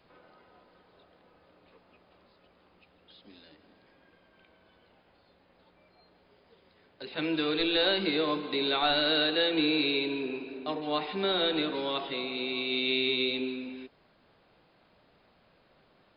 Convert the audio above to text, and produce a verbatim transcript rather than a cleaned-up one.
بسم الله. الحمد لله رب العالمين الرحمن الرحيم